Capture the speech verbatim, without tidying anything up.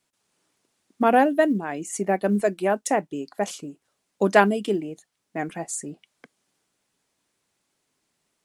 Mae'r elfennau sydd ag ymddygiad tebyg, felly, o dan ei gilydd mewn rhesi.